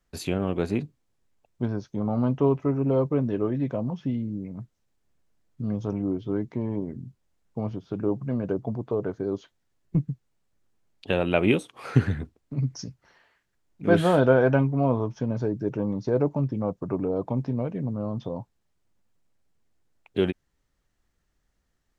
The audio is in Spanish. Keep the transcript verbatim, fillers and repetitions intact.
o algo así. Pues es que de un momento a otro yo le voy a aprender hoy, digamos, y me salió eso de que, como si usted le oprimiera el computador F doce. ¿Ya la BIOS? Sí. Pues no, Uf, era, eran como dos opciones ahí de reiniciar o continuar, pero le voy a continuar y no me he avanzado.